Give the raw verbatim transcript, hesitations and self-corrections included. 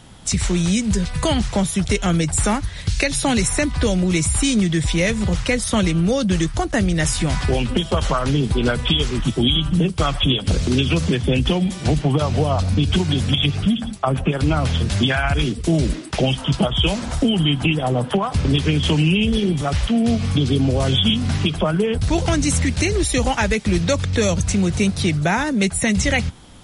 Typhoïde, quand consulter un médecin, quels sont les symptômes ou les signes de fièvre, quels sont les modes de contamination. On ne peut pas parler de la fièvre typhoïde, mais sans fièvre. Les autres symptômes, vous pouvez avoir des troubles digestifs, alternance, diarrhée ou constipation, ou les deux à la fois, les insomnies, la toux, les hémorragies, céphalées. Pour en discuter, nous serons avec le docteur Timothée Nkieba, médecin directeur